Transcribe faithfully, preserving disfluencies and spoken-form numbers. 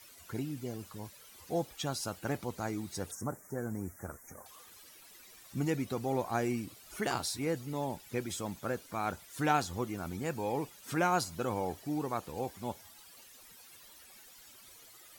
krídelko, občas sa trepotajúce v smrteľných krčoch. Mne by to bolo aj fľas jedno, keby som pred pár fľas hodinami nebol, fľas drhol kúrva to okno